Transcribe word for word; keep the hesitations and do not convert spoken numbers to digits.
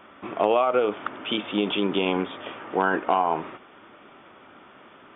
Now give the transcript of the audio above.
A lot of P C Engine games weren't um,